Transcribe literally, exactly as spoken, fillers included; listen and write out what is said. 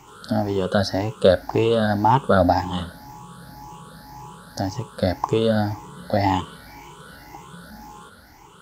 À, bây giờ ta sẽ kẹp cái mát vào bàn này. Ta sẽ kẹp cái que hàn.